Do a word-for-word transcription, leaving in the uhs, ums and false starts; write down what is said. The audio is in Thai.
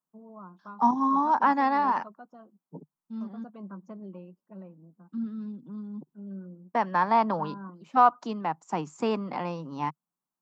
พวกปลาอ๋อ แต่ถ้าเป็อันนัเส้้นนเ่ะ ล็กเขาก็จะ อืเขาก็ม ๆ จะเป็นตำเส้นเล็ก อะไรอย่างงี้เปล่า? อืม อืม อืม ๆ แบบนั้นแหละ หนู ใช่ ชอบกินแบบใส่เส้น อะไรอย่างเงี้ย